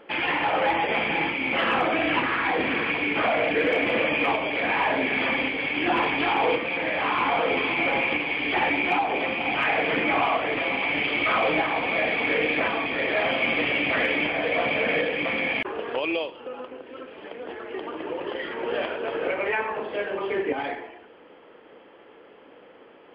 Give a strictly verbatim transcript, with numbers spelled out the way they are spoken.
Pollo. Prepariamo un